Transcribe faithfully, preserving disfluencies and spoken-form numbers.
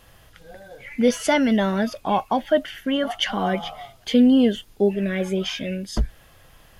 The seminars are offered free of charge to news organizations.